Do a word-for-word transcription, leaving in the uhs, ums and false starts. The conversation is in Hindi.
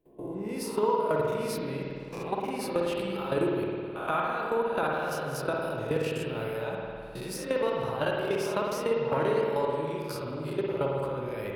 उन्नीस सौ अड़तीस में चौंतीस वर्ष की आयु में टाटा को टाटा सन्स का अध्यक्ष चुना गया, जिससे वह भारत के सबसे बड़े औद्योगिक समूह के प्रमुख बन गए।